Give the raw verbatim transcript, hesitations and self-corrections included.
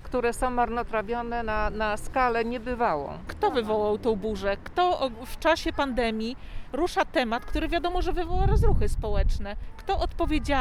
które są marnotrawione na, na skalę niebywałą. Kto wywołał tą burzę? Kto w czasie pandemii rusza temat, który wiadomo, że wywoła rozruchy społeczne? Kto odpowiedzialny